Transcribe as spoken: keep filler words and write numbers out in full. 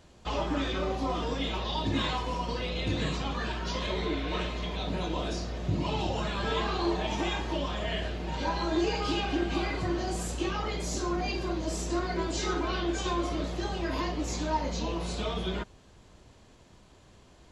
Strategy.